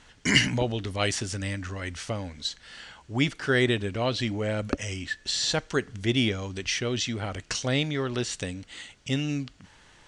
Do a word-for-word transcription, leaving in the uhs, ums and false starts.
mobile devices and Android phones. We've created at AussieWeb a separate video that shows you how to claim your listing in